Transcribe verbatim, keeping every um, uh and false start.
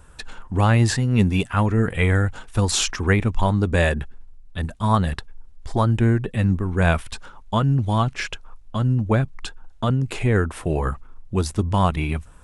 rising in the outer air, fell straight upon the bed, and on it, plundered and bereft, unwatched, unwept, uncared for, was the body of